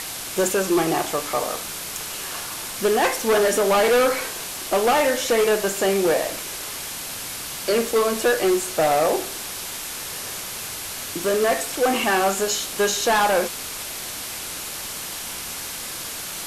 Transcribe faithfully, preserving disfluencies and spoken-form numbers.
This is my natural color. The next one is a lighter, a lighter shade of the same wig. Influencer Inspo. The next one has the, sh the shadow.